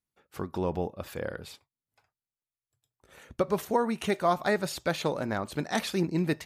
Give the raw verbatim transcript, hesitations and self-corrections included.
for Global Affairs. But before we kick off, I have a special announcement, actually an invitation